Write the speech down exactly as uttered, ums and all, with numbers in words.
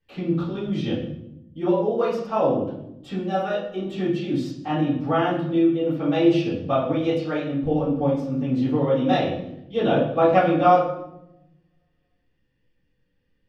Conclusion. You are always told to never introduce any brand new information, but reiterate important points and things you've already made. You know, like having dark